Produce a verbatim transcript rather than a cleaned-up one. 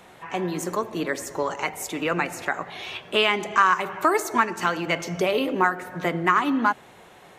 and musical theater school at Studio Maestro. And uh, I first want to tell you that today marks the nine month